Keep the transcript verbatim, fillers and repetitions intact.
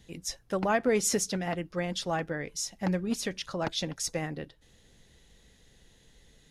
The library system added branch libraries, and the research collection expanded.